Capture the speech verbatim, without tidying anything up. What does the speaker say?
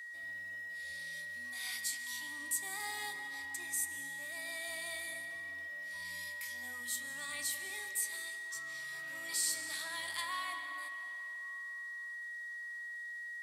Magic Kingdom, Disneyland. Close your eyes real tight, wishing hard I